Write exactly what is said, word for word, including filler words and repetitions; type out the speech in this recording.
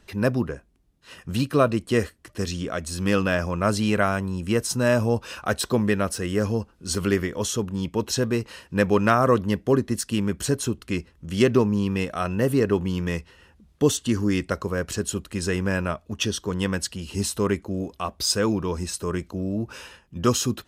nebude. Výklady těch, kteří ať z mylného nazírání věcného, ať z kombinace jeho z vlivy osobní potřeby nebo národně politickými předsudky vědomými a nevědomými, postihují takové předsudky zejména u česko-německých historiků a pseudohistoriků, dosud